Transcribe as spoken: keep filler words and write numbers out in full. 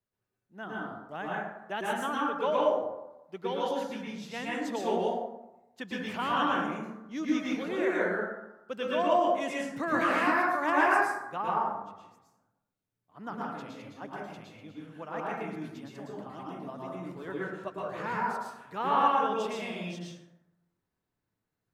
No, no right? right? That's, That's not, not the goal. goal. The goal, the goal is to be gentle, to be, to be kind, kind, you, you be clear, clear, but the, but the goal, goal is perhaps, perhaps God changes. I'm not, not going to change. I can't change you. What I can do is be gentle, kind, loving, and clear, but perhaps God will change